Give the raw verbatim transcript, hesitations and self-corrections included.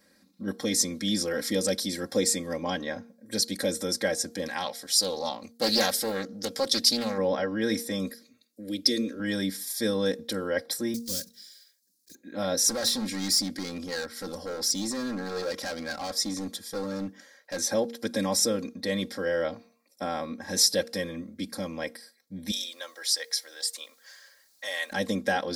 replacing Besler. It feels like he's replacing Romagna, just because those guys have been out for so long. But yeah, for the Pochettino role, I really think we didn't really fill it directly, but uh, Sebastian Driussi being here for the whole season and really like having that off season to fill in has helped. But then also Danny Pereira um, has stepped in and become like the number six for this team. And I think that was